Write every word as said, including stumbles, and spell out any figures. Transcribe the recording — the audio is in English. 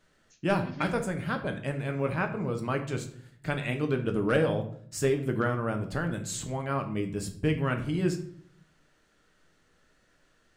Yeah, I thought something happened. And and what happened was Mike just kind of angled him to the rail, saved the ground around the turn, then swung out and made this big run. He is